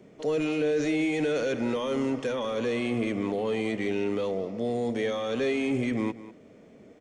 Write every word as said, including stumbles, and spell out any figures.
الذين أنعمت عليهم غير المغضوب عليهم